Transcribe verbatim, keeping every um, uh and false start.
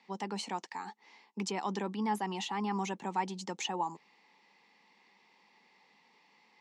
złotego środka, gdzie odrobina zamieszania może prowadzić do przełomu.